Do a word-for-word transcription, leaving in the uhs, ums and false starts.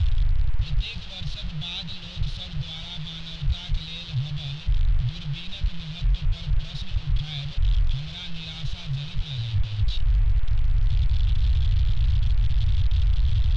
कतेक वर्षक बाद लोक सब द्वारा मानवताक लेल हबल दूरबीनक महत्व पर प्रश्न उठाएब हमरा निराशाजनक लगैत अछि।